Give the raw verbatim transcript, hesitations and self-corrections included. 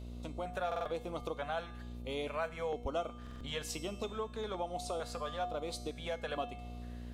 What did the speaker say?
se encuentra a través de nuestro canal eh, Radio Polar, y el siguiente bloque lo vamos a desarrollar a través de vía telemática.